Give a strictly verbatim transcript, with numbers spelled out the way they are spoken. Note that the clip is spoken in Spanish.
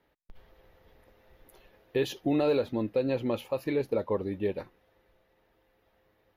Es una de las montañas más fáciles de la cordillera.